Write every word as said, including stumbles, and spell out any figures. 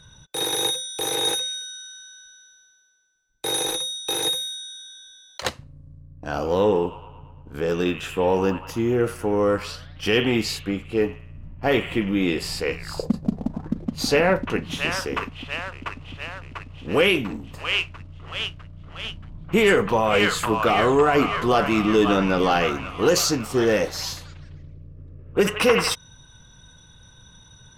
Hello, Village Volunteer Force. Jimmy speaking. How can we assist? Serpent, she said. Winged. Here, boys, we've got a right bloody loon on the line. Listen to this. With kids